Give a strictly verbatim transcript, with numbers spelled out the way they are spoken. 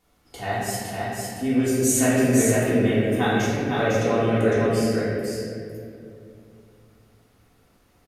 Test, test. He was the second second main country by Johnny Briggs.